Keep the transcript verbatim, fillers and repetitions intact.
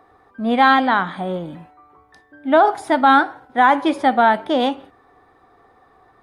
निराला है। लोकसभा राज्यसभा के